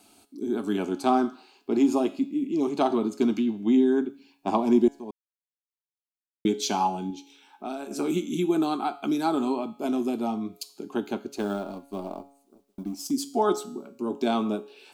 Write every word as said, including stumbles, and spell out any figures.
every other time. But he's like, you know, he talked about it's going to be weird how any baseball be a challenge. Uh, so he, he went on. I, I mean, I don't know. I, I know that um, that Craig Calcaterra of uh, N B C Sports broke down that